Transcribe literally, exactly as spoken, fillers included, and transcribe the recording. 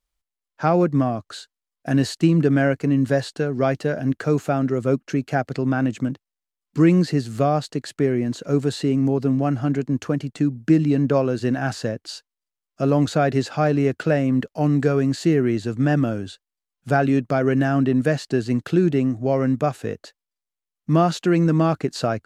Howard Marks, an esteemed American investor, writer, and co-founder of Oaktree Capital Management, brings his vast experience overseeing more than one hundred twenty-two billion dollars in assets, alongside his highly acclaimed ongoing series of memos, valued by renowned investors including Warren Buffett. Mastering the market cycle